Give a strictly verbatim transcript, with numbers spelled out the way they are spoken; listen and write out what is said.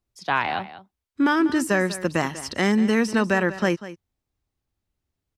Style. Mom deserves the best, and there's no better place.